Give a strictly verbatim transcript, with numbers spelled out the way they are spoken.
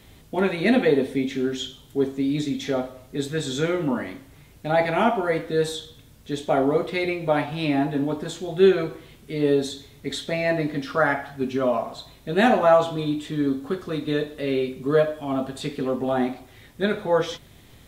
One of the innovative features with the EasyChuck is this zoom ring. And I can operate this just by rotating by hand, and what this will do is expand and contract the jaws. And that allows me to quickly get a grip on a particular blank. Then of course